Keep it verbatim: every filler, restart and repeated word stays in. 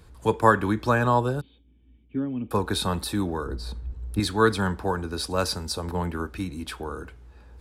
What part do we play in all this? Here I want to focus on two words. These words are important to this lesson, so I'm going to repeat each word.